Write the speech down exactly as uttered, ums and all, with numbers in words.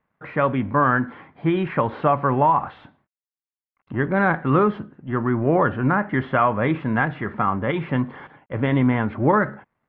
shall be burned, he shall suffer loss. You're going to lose your rewards. They're not your salvation. That's your foundation. If any man's work